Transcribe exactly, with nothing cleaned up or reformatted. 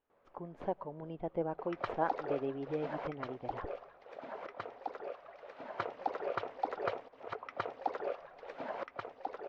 Hezkuntza komunitate bakoitza bere bidea egiten ari dela.